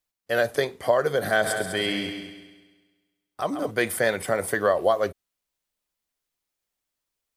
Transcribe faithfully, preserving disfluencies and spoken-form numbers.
And I think part of it has to be, I'm a big fan of trying to figure out why, like,